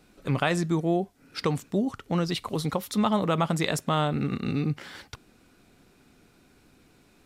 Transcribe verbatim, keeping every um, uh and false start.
im Reisebüro stumpf bucht, ohne sich großen Kopf zu machen? Oder machen Sie erstmal ein